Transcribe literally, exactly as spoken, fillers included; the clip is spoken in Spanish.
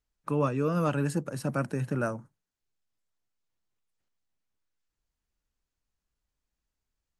Coba, ayúdame a barrer ese- esa parte de este lado.